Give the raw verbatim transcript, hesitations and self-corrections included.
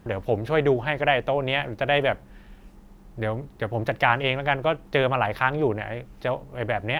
เดี๋ยวผมช่วยดูให้ก็ได้โต๊ะนี้จะได้แบบเดี๋ยวเดี๋ยวผมจัดการเองแล้วกันก็เจอมาหลายครั้งอยู่เนี่ยจะไอ้แบบเนี้ย